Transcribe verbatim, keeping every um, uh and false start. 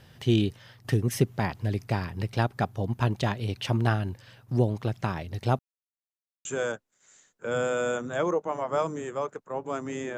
ที่ถึง สิบแปดนาฬิกานะครับกับผมพันจ่าเอกชำนาญวงกระต่ายนะครับEurópa má veľmi veľké problémy